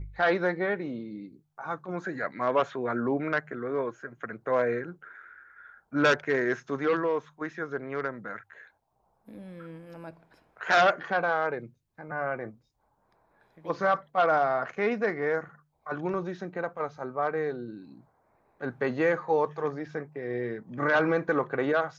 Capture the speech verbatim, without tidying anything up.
Heidegger y, ah, ¿cómo se llamaba su alumna que luego se enfrentó a él? La que estudió los juicios de Nuremberg. Mm, no me acuerdo. Ha, Hannah Arendt, Hannah Arendt. O sea, para Heidegger, algunos dicen que era para salvar el, el pellejo, otros dicen que realmente lo creía,